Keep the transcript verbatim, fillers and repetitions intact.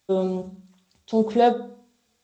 ton club